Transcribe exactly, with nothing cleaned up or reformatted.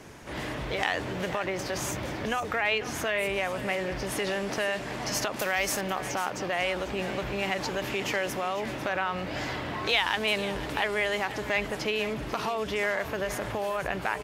Yeah, the body's just not great, so yeah, we've made a decision to, to stop the race and not start today, looking looking ahead to the future as well. But um, yeah, I mean, I really have to thank the team, the whole Giro, for their support and back.